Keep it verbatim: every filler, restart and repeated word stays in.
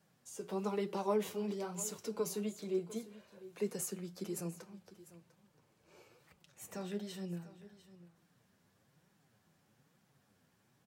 Cependant les paroles font bien, surtout quand celui qui les dit plaît à celui qui les entend. C'est un joli jeune homme.